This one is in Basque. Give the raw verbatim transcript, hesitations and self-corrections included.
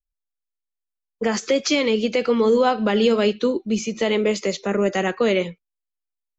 Gaztetxeen egiteko moduak balio baitu bizitzaren beste esparruetarako ere.